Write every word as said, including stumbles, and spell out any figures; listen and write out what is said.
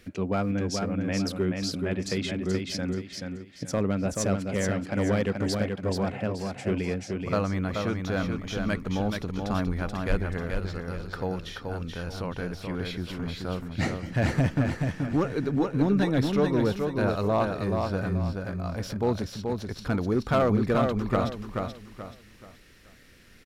mental wellness, wellness and men's groups men's and meditation, meditation groups, and, groups and it's all around that self-care and kind of wider perspective of what health truly is. Well, I mean, I should um, should make the most of the time we have together here as a coach and uh, sort out a few issues for myself. One thing I struggle with a lot is, I suppose it's it's kind of willpower. We'll get on to procrastination.